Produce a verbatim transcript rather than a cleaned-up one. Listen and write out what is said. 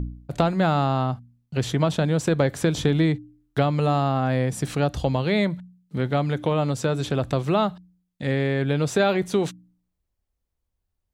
קטן מהרשימה שאני עושה באקסל שלי, גם לספריית חומרים, וגם לכל הנושא הזה של הטבלה, לנושא הריצוף.